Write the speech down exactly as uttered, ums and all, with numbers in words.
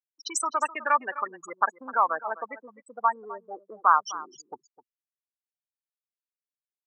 Jeśli są to takie drobne kolizje parkingowe, ale kobiety zdecydowanie je uważnie.